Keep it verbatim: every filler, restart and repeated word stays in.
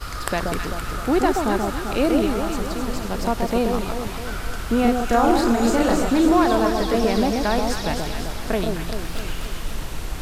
eksperdid, kuidas nad erialaselt suhtlevad saate teemaga. Nii et alustame sellest, mil moel olete teie metaeksperdid, Rein?